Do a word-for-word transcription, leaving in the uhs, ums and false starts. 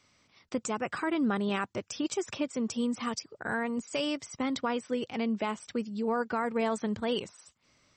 The debit card and money app that teaches kids and teens how to earn, save, spend wisely, and invest with your guardrails in place.